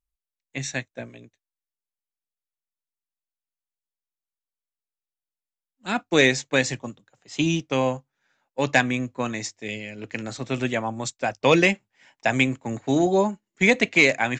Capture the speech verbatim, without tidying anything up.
Exactamente. Ah, pues puede ser con tu cafecito o también con este, lo que nosotros lo llamamos atole, también con jugo. Fíjate que a mi